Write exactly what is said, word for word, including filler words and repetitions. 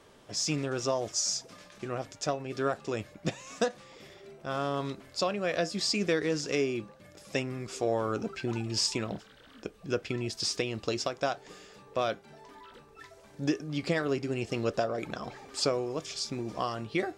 I've seen the results. You don't have to tell me directly. um, so anyway, as you see, there is a thing for the Punies, you know, the, the Punies to stay in place like that. But th you can't really do anything with that right now. So let's just move on here.